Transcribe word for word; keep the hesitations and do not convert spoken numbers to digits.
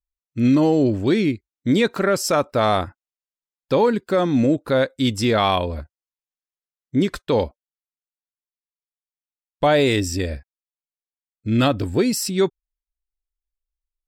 Но, увы, не красота, только мука идеала. Никто. Поэзия. Над высью